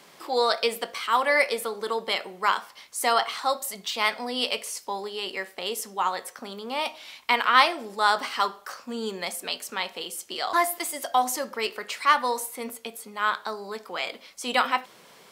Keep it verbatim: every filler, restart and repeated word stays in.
Cool is the powder is a little bit rough, so it helps gently exfoliate your face while it's cleaning it, and I love how clean this makes my face feel. Plus, this is also great for travel since it's not a liquid, so you don't have to